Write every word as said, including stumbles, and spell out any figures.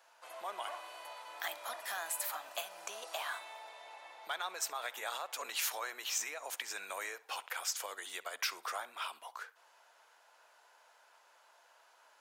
Moin Moin. Ein Podcast vom N D R. Mein Name ist Marek Erhardt und ich freue mich sehr auf diese neue Podcast-Folge hier bei True Crime Hamburg.